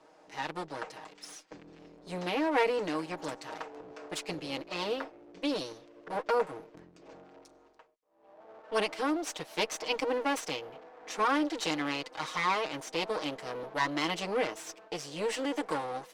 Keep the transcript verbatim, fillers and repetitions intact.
compatible blood types. You may already know your blood type, which can be an A, B, or O group. When it comes to fixed income investing, trying to generate a high and stable income while managing risk is usually the goal